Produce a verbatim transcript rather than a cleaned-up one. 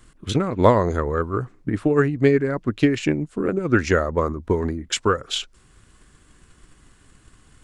It was not long, however, before he made application for another job on the Pony Express.